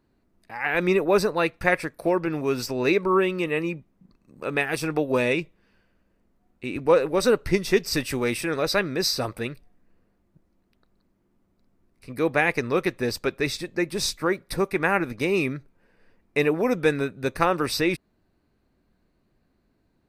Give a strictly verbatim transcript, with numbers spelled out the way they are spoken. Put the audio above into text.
I mean, it wasn't like Patrick Corbin was laboring in any imaginable way. It wasn't a pinch hit situation unless I missed something. Can go back and look at this, but they they just straight took him out of the game, and it would have been the, the conversation.